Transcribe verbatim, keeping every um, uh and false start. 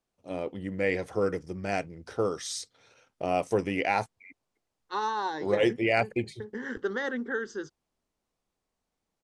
Uh, you may have heard of the Madden curse uh, for the athlete, Ah, yes. right? The athlete. The Madden curse is